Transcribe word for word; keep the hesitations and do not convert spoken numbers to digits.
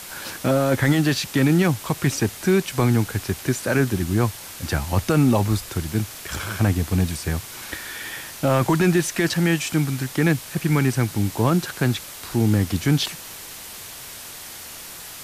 어, 강현재 씨께는요 커피 세트, 주방용 칼 세트, 쌀을 드리고요. 자, 어떤 러브 스토리든 편하게 보내주세요. 어, 골든디스크에 참여해 주시는 분들께는 해피머니 상품권, 착한 식품의 기준